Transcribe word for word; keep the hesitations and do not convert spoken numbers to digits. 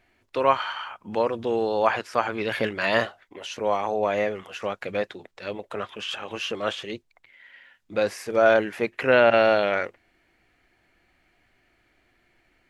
تروح برضو واحد صاحبي داخل معاه في مشروع، هو هيعمل مشروع كبات وبتاع، ممكن اخش هخش معاه شريك. بس بقى الفكرة